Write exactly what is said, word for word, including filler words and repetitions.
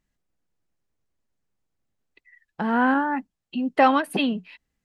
Ah, então assim.